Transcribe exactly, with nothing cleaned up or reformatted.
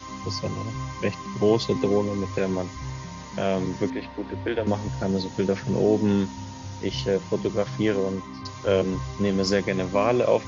Das ist ja eine recht große Drohne, mit der man ähm, wirklich gute Bilder machen kann, also Bilder von oben. Ich äh, fotografiere und ähm, nehme sehr gerne Wale auf